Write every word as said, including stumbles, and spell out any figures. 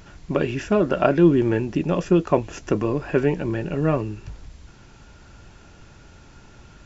but he felt the other women did not feel comfortable having A man around